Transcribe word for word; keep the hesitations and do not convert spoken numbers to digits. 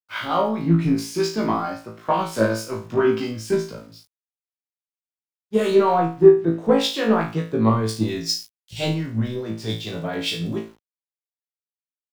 how you can systemize the process of breaking systems. Yeah, you know, I, the, the question I get the most is, can you really teach innovation?